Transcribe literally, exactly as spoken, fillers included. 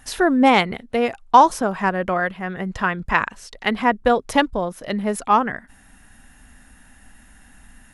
As for men, they also had adored him in time past, and had built temples in his honor.